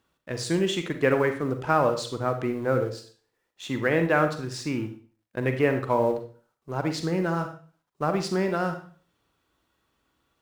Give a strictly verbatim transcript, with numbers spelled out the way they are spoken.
As soon as she could get away from the palace without being noticed, she ran down to the sea and again called, "Labismena, Labismena."